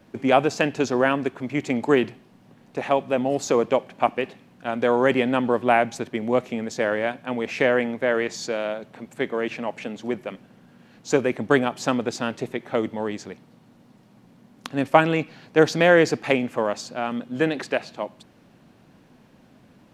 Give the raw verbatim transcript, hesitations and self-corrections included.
with the other centers around the computing grid to help them also adopt Puppet. Um, there are already a number of labs that have been working in this area, and we're sharing various uh, configuration options with them so they can bring up some of the scientific code more easily. And then finally, there are some areas of pain for us. Um, Linux desktops.